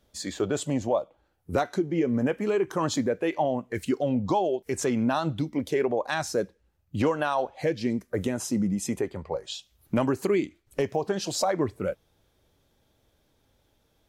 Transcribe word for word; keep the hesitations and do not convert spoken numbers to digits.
So this means what? That could be a manipulated currency that they own. If you own gold, it's a non-duplicatable asset. You're now hedging against C B D C taking place. Number three, a potential cyber threat.